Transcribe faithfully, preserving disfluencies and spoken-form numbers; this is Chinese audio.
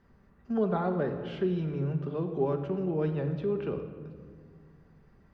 穆达伟是一名德国-中国研究者。